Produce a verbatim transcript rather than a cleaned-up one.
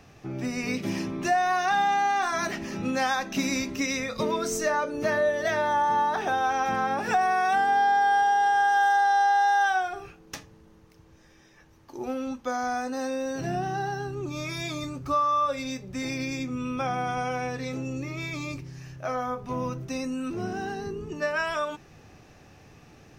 Bidan, nakikiusap na lang. Kung panalangin ko'y di marinig, abutin man ng